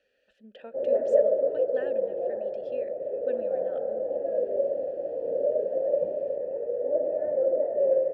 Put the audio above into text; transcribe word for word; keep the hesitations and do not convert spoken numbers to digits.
and talked to himself quite loud enough for me to hear when we were not moving.